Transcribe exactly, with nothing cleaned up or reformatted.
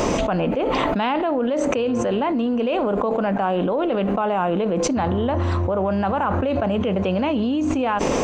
பண்ணிவிட்டு மேலே உள்ள ஸ்கேல்ஸ் எல்லாம் நீங்களே ஒரு கோகோனட் ஆயிலோ இல்லை வெட்பாலை ஆயிலோ வச்சு நல்லா ஒரு ஒன் ஹவர் அப்ளை பண்ணிவிட்டு எடுத்திங்கன்னா ஈஸியாக